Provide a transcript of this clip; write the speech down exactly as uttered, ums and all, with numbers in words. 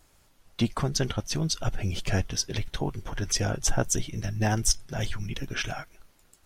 Die Konzentrationsabhängigkeit des Elektrodenpotentials hat sich in der Nernst-Gleichung niedergeschlagen.